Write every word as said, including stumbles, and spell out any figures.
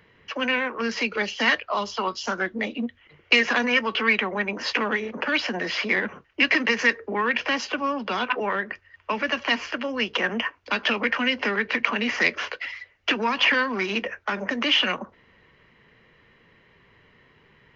Winner Lucy Grissett, also of Southern Maine, is unable to read her winning story in person this year. You can visit word festival dot org over the festival weekend, October twenty-third through twenty-sixth, to watch her read Unconditional.